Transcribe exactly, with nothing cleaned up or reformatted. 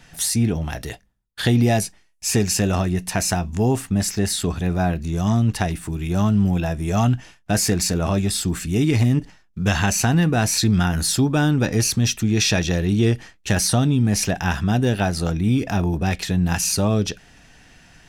تفسیر اومده. خیلی از سلسله های تصوف مثل سهروردیان، تیفوریان، مولویان و سلسله های صوفیه هند به حسن بصری منسوبن و اسمش توی شجره کسانی مثل احمد غزالی، ابوبکر نساج،